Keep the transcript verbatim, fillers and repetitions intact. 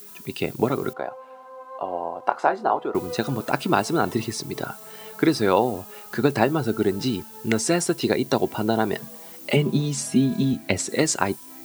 좀 이렇게 뭐라 그럴까요? 어, 딱 사이즈 나오죠, 여러분. 제가 뭐 딱히 말씀은 안 드리겠습니다. 그래서요, 그걸 닮아서 그런지 necessity가 있다고 판단하면 N E C E S S I